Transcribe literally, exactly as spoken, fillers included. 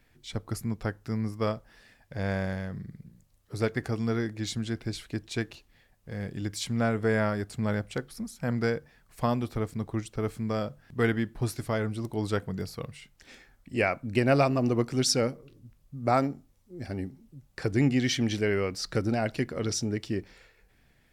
şapkasını taktığınızda e, özellikle kadınları girişimciye teşvik edecek e, iletişimler veya yatırımlar yapacak mısınız? Hem de founder tarafında, kurucu tarafında böyle bir pozitif ayrımcılık olacak mı diye sormuş. Ya genel anlamda bakılırsa ben hani kadın girişimcileri ve kadın erkek arasındaki